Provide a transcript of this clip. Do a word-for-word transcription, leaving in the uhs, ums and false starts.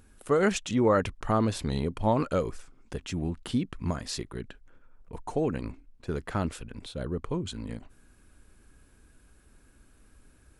First you are to promise me upon oath that you will keep my secret, according to the confidence I repose in you."